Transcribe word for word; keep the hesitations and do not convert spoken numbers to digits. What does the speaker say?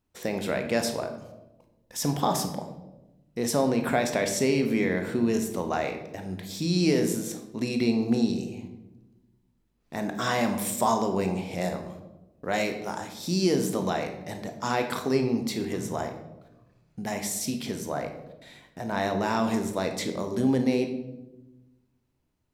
things right, guess what? It's impossible. It's only Christ our Savior who is the light, and he is leading me, and I am following him, right? He is the light, and I cling to his light, and I seek his light, and I allow his light to illuminate